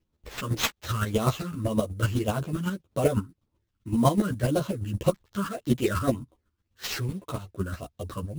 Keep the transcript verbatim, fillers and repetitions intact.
संस्थायाः मम बहिरागमनात् परं मम दलः विभक्तः इति अहं शोकाकुलः अभवम्।